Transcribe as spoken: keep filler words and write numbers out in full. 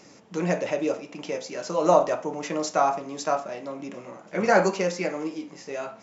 don't have the habit of eating K F C ah so a lot of their promotional stuff and new stuff I normally don't know ah every time I go K F C I normally eat is their